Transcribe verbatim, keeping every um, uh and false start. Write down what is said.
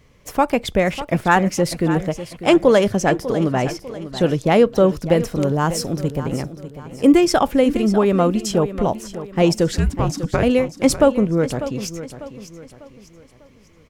Vakexperts, ervaringsdeskundigen en collega's uit het onderwijs, zodat jij op de hoogte bent van de laatste ontwikkelingen. In deze aflevering hoor je Mauricio Plat. Hij is docent maatschappijleer en spoken word artiest.